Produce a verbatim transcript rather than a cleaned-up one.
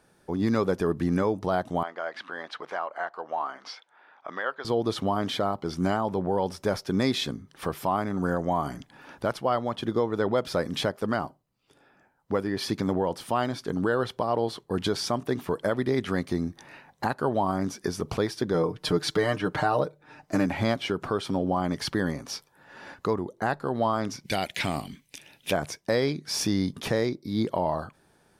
Well, you know that there would be no Black Wine Guy experience without Acker Wines. America's oldest wine shop is now the world's destination for fine and rare wine. That's why I want you to go over to their website and check them out. Whether you're seeking the world's finest and rarest bottles or just something for everyday drinking, Acker Wines is the place to go to expand your palate and enhance your personal wine experience. Go to acker wines dot com. That's A C K E R